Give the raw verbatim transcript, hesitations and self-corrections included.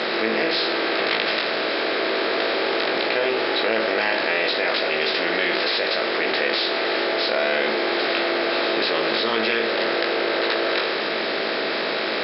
Windows. Okay, so open that, and it's now telling us to remove the setup printheads. So this on the design jet.